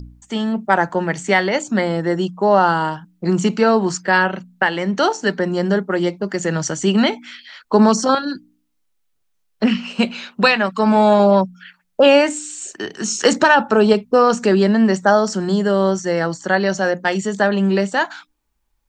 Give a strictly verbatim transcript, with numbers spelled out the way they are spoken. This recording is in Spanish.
casting para comerciales, me dedico a, en principio, buscar talentos dependiendo del proyecto que se nos asigne. Como son, bueno, como es, es es para proyectos que vienen de Estados Unidos, de Australia, o sea, de países de habla inglesa.